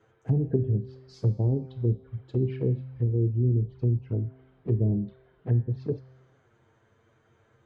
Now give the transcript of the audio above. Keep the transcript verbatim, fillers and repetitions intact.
Anchorage survived the Cretaceous Orogeny extinction event and persisted